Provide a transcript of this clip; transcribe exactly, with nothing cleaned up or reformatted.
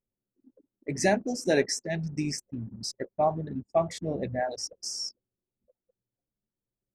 Examples that extend these themes are common in functional analysis.